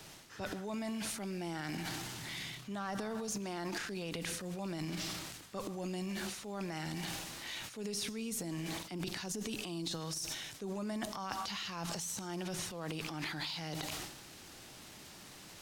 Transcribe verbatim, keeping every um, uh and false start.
but woman from man. Neither was man created for woman, but woman for man. For this reason, and because of the angels, the woman ought to have a sign of authority on her head.